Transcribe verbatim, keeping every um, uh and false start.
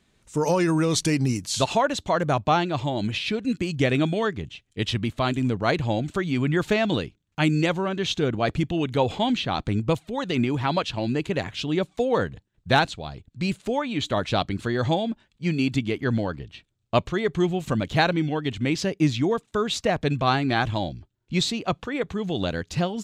for all your real estate needs. The hardest part about buying a home shouldn't be getting a mortgage. It should be finding the right home for you and your family. I never understood why people would go home shopping before they knew how much home they could actually afford. That's why, before you start shopping for your home, you need to get your mortgage. A pre-approval from Academy Mortgage Mesa is your first step in buying that home. You see, a pre-approval letter tells